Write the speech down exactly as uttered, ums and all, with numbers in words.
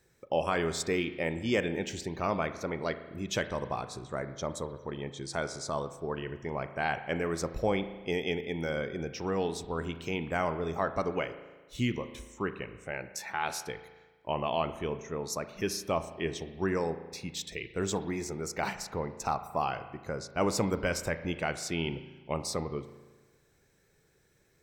Ohio State, and he had an interesting combine because, I mean, like, he checked all the boxes, right? He jumps over forty inches, has a solid forty, everything like that. And there was a point in, in, in the in the drills where he came down really hard. By the way, he looked freaking fantastic on the on-field drills. Like, his stuff is real teach tape. There's a reason this guy's going top five, because that was some of the best technique I've seen on some of those